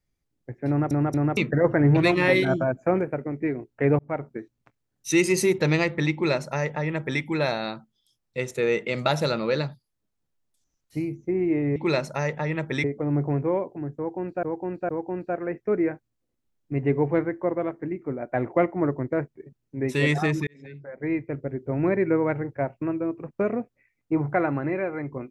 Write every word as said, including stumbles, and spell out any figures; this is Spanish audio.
Es una, una, una, una- Sí, creo que el mismo también nombre, La hay, razón de estar contigo, que hay dos partes. sí, sí, sí, también hay películas, hay, hay una película este, de- en base a la novela. Sí, sí, eh, Películas, hay, hay una película, eh, cuando me comenzó, comenzó a contar, a contar, a contar la historia, me llegó fue el recuerdo a la película, tal cual como lo contaste, de que sí, ah, sí, sí, muere el sí. perrito, el perrito muere y luego va reencarnando en otros perros y busca la manera de reencontrarse.